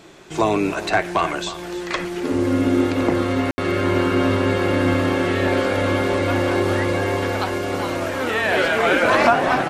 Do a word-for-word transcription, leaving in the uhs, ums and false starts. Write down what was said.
Flown attack bombers. Yeah.